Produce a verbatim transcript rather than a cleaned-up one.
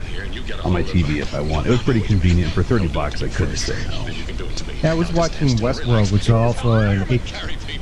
on my T V if I want. It was pretty convenient. For thirty bucks, I couldn't say no. Yeah, I was watching Westworld, which is also an